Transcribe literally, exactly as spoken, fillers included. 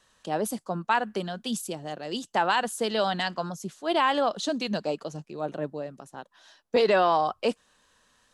que a veces comparte noticias de revista Barcelona como si fuera algo, yo entiendo que hay cosas que igual re pueden pasar, pero es